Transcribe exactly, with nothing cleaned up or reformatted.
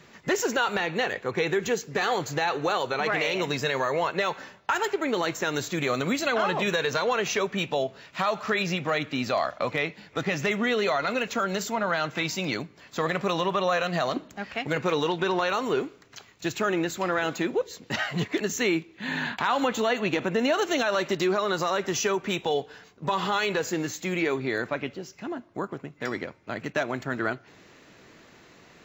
This is not magnetic, okay? They're just balanced that well that I right. can angle these anywhere I want. Now, I like to bring the lights down in the studio, and the reason I want oh. to do that is I want to show people how crazy bright these are, okay? Because they really are. And I'm going to turn this one around facing you. So we're going to put a little bit of light on Helen. Okay. We're going to put a little bit of light on Lou. Just turning this one around too. Whoops. You're going to see how much light we get. But then the other thing I like to do, Helen, is I like to show people behind us in the studio here. If I could just, come on, work with me. There we go. All right, get that one turned around.